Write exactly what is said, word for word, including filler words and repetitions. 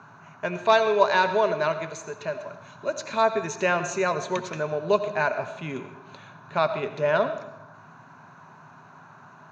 And finally, we'll add one, and that'll give us the tenth line. Let's copy this down, see how this works, and then we'll look at a few. Copy it down.